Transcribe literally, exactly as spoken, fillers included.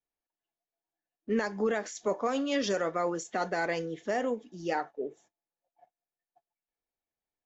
Na górach spokojnie żerowały stada reniferów i jaków.